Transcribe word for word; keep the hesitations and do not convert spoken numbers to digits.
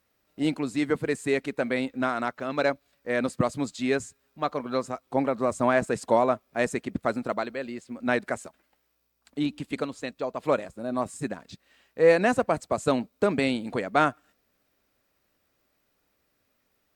e inclusive oferecer aqui também na, na Câmara, é, nos próximos dias, uma congratulação a essa escola, a essa equipe que faz um trabalho belíssimo na educação e que fica no centro de Alta Floresta, né, nossa cidade. É, nessa participação também em Cuiabá,